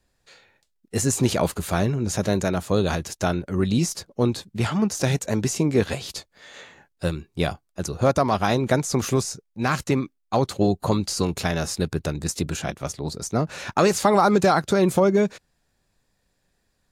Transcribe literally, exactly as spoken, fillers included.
Es ist nicht aufgefallen und das hat er in seiner Folge halt dann released und wir haben uns da jetzt ein bisschen gerecht. Ähm, ja, also hört da mal rein, ganz zum Schluss, nach dem Outro kommt so ein kleiner Snippet, dann wisst ihr Bescheid, was los ist, ne? Aber jetzt fangen wir an mit der aktuellen Folge.